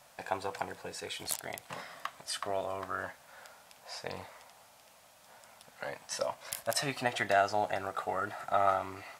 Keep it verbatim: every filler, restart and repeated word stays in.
that comes up on your PlayStation screen. Let's scroll over, see. Right, so that's how you connect your Dazzle and record. Um,